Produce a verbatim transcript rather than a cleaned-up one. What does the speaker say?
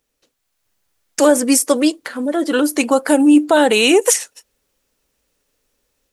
¿Tú has visto mi cámara? Yo los tengo acá en mi pared.